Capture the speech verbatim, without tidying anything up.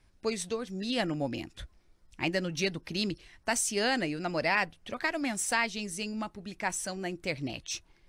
pois dormia no momento. Ainda no dia do crime, Tassiana e o namorado trocaram mensagens em uma publicação na internet.